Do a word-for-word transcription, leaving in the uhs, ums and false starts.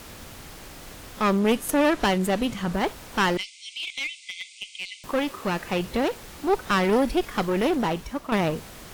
অমৃতসৰৰ পাঞ্জাবী ধাবাত পালক পনীৰ আৰু নান একেলগ কৰি খোৱা খাদ্যই মোক আৰু অধিক খাবলৈ বাধ্য কৰায়।